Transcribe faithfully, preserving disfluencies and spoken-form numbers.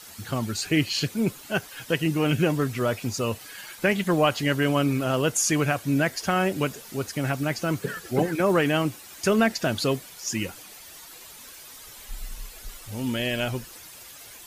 conversation that can go in a number of directions. So thank you for watching, everyone. Uh, let's see what happens next time. What What's going to happen next time? Won't know right now until next time. So see ya. Oh, man, I hope...